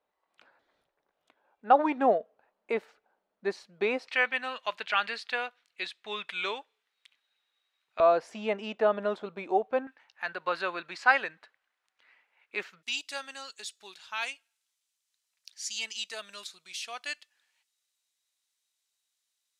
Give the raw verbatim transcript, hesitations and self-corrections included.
Now we know if this base terminal of the transistor is pulled low, uh, C and E terminals will be open and the buzzer will be silent. If B terminal is pulled high, C and E terminals will be shorted